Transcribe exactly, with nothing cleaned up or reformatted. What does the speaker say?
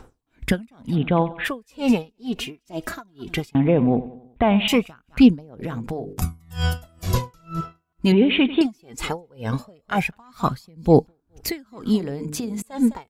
整整一周，数千人一直在抗议这项任务，但市长并没有让步。纽约市竞选财务委员会二十八号宣布，最后一轮近三百